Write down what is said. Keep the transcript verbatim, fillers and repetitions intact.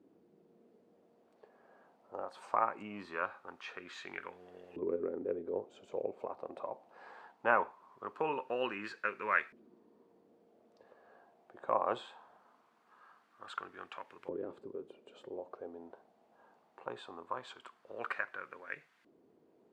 And that's far easier than chasing it all the way around. There we go, so it's all flat on top. Now, I'm going to pull all these out the way, because that's going to be on top of the body afterwards. Just lock them in place on the vise so it's all kept out of the way.